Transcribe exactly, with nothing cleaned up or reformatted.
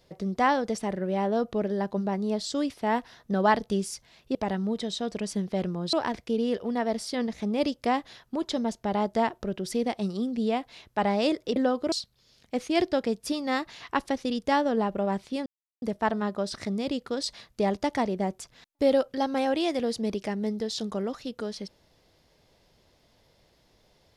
atentado desarrollado por la compañía suiza Novartis y para muchos otros enfermos. Adquirir una versión genérica mucho más barata producida en India para él y logros. Es cierto que China ha facilitado la aprobación de fármacos genéricos de alta calidad, pero la mayoría de los medicamentos oncológicos